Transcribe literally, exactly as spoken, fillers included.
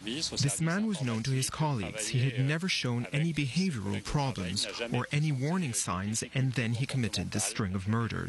This man was known to his colleagues. He had never shown any behavioral problems or any warning signs, and then he committed this string of murders.